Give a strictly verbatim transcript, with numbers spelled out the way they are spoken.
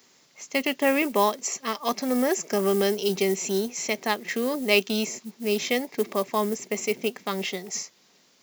statutory boards are autonomous government agencies set up through legislation to perform specific functions